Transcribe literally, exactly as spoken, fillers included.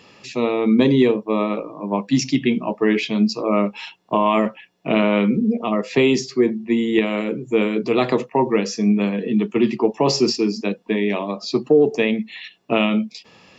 Uh, many of, uh, of our peacekeeping operations uh, are um, are faced with the, uh, the the lack of progress in the in the political processes that they are supporting. Um,